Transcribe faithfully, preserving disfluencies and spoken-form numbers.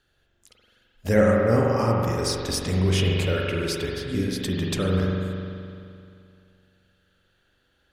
There are no obvious distinguishing characteristics used to determine